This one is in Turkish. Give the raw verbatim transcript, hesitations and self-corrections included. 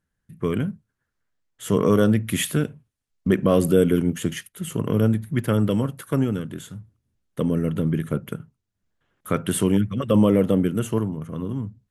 böyle. Sonra öğrendik ki işte be- bazı değerlerim yüksek çıktı. Sonra öğrendik ki bir tane damar tıkanıyor neredeyse. Damarlardan biri kalpte. Kalpte sorun yok ama damarlardan birinde sorun var. Anladın mı?